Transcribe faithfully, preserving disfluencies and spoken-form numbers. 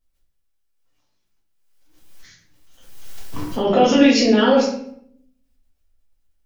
El cos original